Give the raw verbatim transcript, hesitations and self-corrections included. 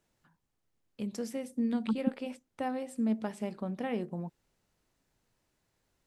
Entonces, no quiero que esta vez me pase al contrario, como